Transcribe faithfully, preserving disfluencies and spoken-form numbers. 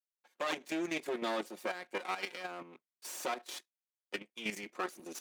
But I do need to acknowledge the fact that I am such an easy person to